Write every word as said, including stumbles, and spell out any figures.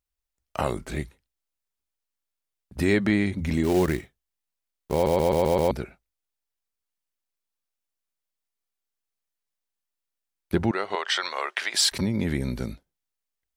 Aldrig. Debi Gliori. Vader. Det borde ha hörts en mörk viskning i vinden.